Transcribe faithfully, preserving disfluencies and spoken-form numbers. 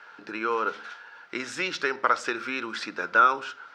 interior existem para servir os cidadãos